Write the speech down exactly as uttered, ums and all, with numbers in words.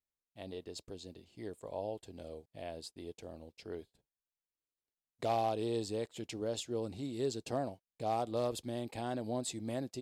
and it is presented here for all to know as the eternal truth. God is extraterrestrial, and he is eternal. God loves mankind and wants humanity